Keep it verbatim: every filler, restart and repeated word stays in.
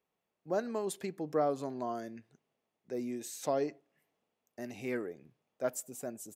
when most people browse online, they use sight and hearing. That's the senses